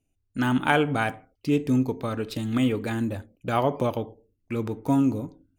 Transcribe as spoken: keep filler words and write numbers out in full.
Nam Albert tye tung kupoto ceng me Uganda dok opoko lobo Congo